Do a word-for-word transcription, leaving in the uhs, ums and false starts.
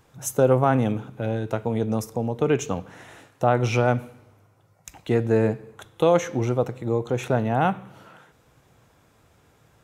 sterowaniem taką jednostką motoryczną. Także kiedy ktoś używa takiego określenia,